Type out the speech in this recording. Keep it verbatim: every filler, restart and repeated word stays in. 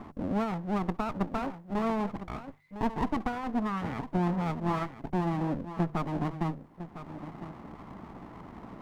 well, well, the, bu- the bus will, it's, it's a bad one to have worked in the Southern District.